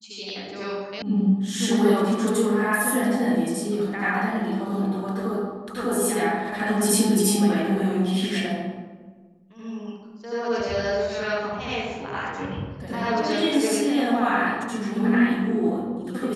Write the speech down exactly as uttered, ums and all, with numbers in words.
去点就没有嗯，是会有听说就是它虽然现在体积很大，但是里头有很多特特技啊，它能极轻极轻微，会有一提神。嗯，所以我觉得就是很佩服吧，就对，它我觉得这个系列的话，就是有哪一部你特别